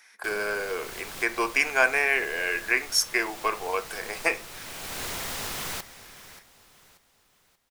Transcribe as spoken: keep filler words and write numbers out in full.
इनके दो तीन गाने ड्रिंक्स के ऊपर बहुत हैं।